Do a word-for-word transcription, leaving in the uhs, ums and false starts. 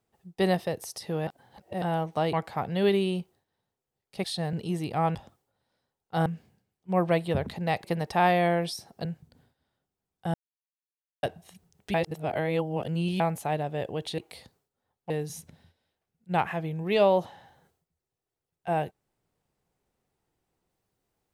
benefits to it, uh, like more continuity, kicktion, easy on, um, more regular connect in the tires, and uh, besides the area one downside of it, which is not having real uh